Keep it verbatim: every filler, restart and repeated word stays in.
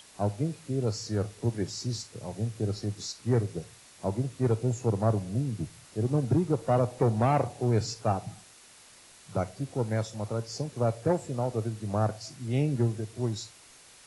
alguém queira ser progressista, alguém queira ser de esquerda, alguém queira transformar o mundo, ele não briga para tomar o Estado. Daqui começa uma tradição que vai até o final da vida de Marx e Engels depois